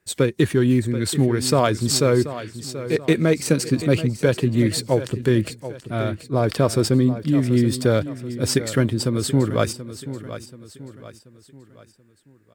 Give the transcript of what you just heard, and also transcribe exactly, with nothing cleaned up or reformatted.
if you're using the smaller size, and so it, it makes sense because it's making better use of the big uh, live Telstar. I mean, you've used uh, a six twenty in some of the smaller devices.